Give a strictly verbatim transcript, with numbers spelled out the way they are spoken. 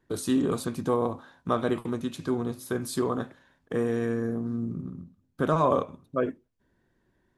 Eh sì, ho sentito magari come dici tu un'estensione, Ehm, però sai,